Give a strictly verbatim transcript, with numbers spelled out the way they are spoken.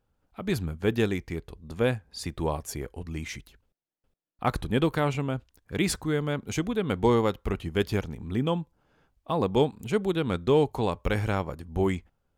aby sme vedeli tieto dve situácie odlíšiť. Ak to nedokážeme, riskujeme, že budeme bojovať proti veterným mlynom, alebo že budeme dookola prehrávať v boji